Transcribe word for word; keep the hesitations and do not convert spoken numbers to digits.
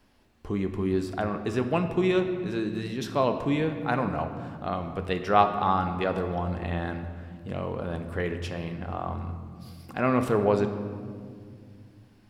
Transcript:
Puya Puyas. I don't. Is it one Puya? Is it? Did you just call it Puya? I don't know. Um, but they drop on the other one, and you know, and then create a chain. Um, I don't know if there was a